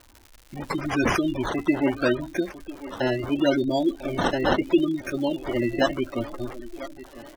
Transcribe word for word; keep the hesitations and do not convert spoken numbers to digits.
L'utilisation du photovoltaïque arrive également et ça est économiquement pour les agriculteurs.